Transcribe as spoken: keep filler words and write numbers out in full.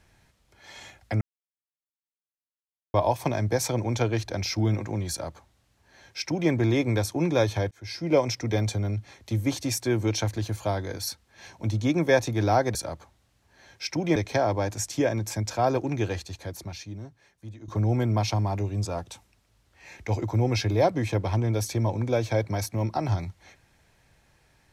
Ein aber auch von einem besseren Unterricht an Schulen und Unis ab. Studien belegen, dass Ungleichheit für Schüler und Studentinnen die wichtigste wirtschaftliche Frage ist. Und die gegenwärtige Lage ist ab. Studien der Care-Arbeit ist hier eine zentrale Ungerechtigkeitsmaschine, wie die Ökonomin Mascha Madurin sagt. Doch ökonomische Lehrbücher behandeln das Thema Ungleichheit meist nur im Anhang.